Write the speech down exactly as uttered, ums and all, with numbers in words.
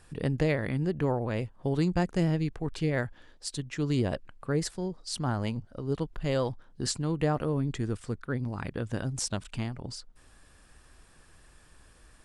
And there, in the doorway, holding back the heavy portiere, stood Juliet, graceful, smiling, a little pale, this no doubt owing to the flickering light of the unsnuffed candles.